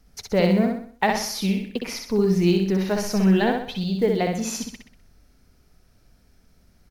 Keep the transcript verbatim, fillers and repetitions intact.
Sten a su exposer de façon limpide la discipline